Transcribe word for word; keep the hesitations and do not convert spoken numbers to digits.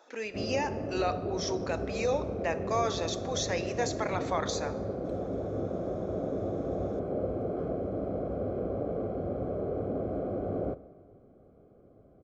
Prohibia la usucapió de coses posseïdes per la força.